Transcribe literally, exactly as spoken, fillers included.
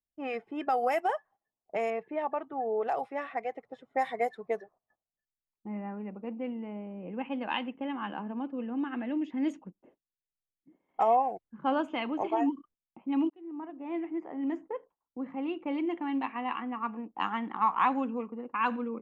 في بوابة آه، فيها برضو لقوا فيها حاجات، اكتشفوا فيها حاجات وكده. لا لا، بجد ال- الواحد لو قعد يتكلم على الاهرامات واللي هم عملوه مش هنسكت. اه خلاص، لا بص، احنا والله. م... احنا ممكن المره الجايه نروح نسال المستر ويخليه يكلمنا كمان بقى على عن عن عن عبو الهول، كنت بقول لك عبو الهول.